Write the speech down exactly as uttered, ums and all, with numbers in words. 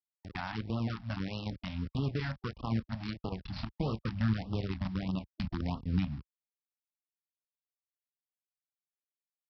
I will not buy anything. Be there for comfort people to support, but you're not really the one that people want to meet.